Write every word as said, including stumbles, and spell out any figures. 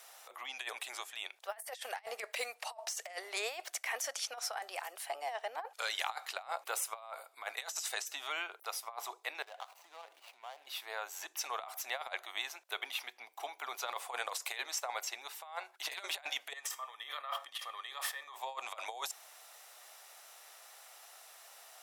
Green Day und Kings of Leon. Du hast ja schon einige Pink-Pops erlebt. Kannst du dich noch so an die Anfänge erinnern? Äh, ja, klar. Das war mein erstes Festival. Das war so Ende der achtziger. Ich meine, ich wäre siebzehn oder achtzehn Jahre alt gewesen. Da bin ich mit einem Kumpel und seiner Freundin aus Kelmis damals hingefahren. Ich erinnere mich an die Bands Mano Negra nach. Bin ich Mano Negra-Fan geworden. Van Morrison.